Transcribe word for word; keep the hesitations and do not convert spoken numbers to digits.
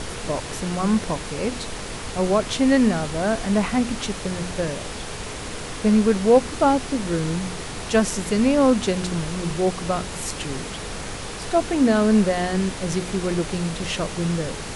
box in one pocket, a watch in another, and a handkerchief in the third. Then he would walk about the room, just as any old gentleman would walk about the street, stopping now and then as if he were looking into shop windows.